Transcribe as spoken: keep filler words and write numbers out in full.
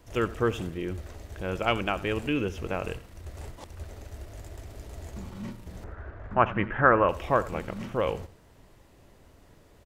third person view, because I would not be able to do this without it. Watch me parallel park like a pro.